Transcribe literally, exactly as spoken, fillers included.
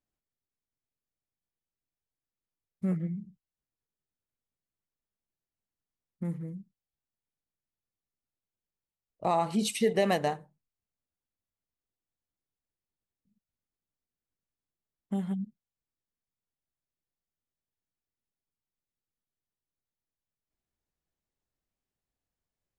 Hı hı. Hı hı. Aa, hiçbir şey demeden. Hı hı.